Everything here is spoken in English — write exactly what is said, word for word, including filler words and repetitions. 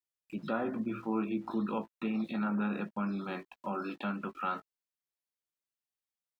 He died before he could obtain another appointment or return to France.